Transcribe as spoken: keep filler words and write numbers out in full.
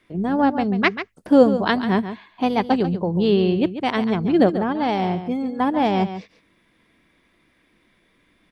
Nó qua bằng mắt thường của anh hả? Hay là có dụng cụ gì giúp cho anh nhận biết được đó là cái đó là